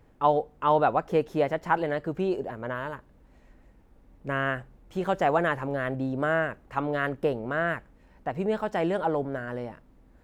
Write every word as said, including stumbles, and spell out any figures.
เอาเอาแบบว่าเคลียร์ชัดๆเลยนะคือพี่อึดอัดมานานแล้วล่ะนาพี่เข้าใจว่านาทำงานดีมากทำงานเก่งมากแต่พี่ไม่เข้าใจเรื่องอารมณ์นาเลยอะ